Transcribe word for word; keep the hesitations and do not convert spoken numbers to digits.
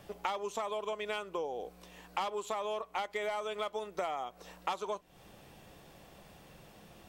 Abusador dominando. Abusador ha quedado en la punta. A su costado.